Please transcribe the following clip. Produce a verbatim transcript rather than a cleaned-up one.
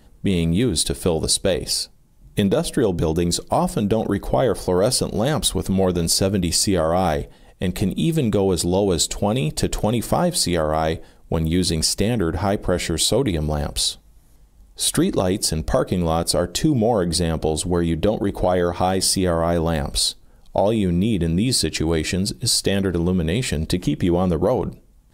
being used to fill the space. Industrial buildings often don't require fluorescent lamps with more than seventy C R I and can even go as low as twenty to twenty-five C R I when using standard high-pressure sodium lamps. Streetlights and parking lots are two more examples where you don't require high C R I lamps. All you need in these situations is standard illumination to keep you on the road.